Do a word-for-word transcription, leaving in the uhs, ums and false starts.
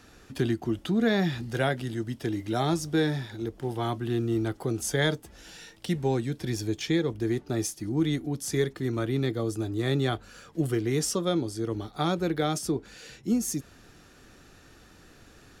Ljubitelji kulture, dragi ljubitelji glasbe, lepo vabljeni na koncert, ki bo jutri zvečer ob devetnajsti uri v cerkvi Marijinega oznanjenja v Velesovem oziroma Adergasu in si